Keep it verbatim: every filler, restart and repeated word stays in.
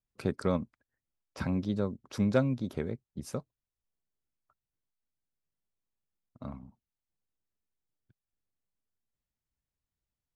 오케이, 그럼 장기적, 중장기 계획 있어? 어,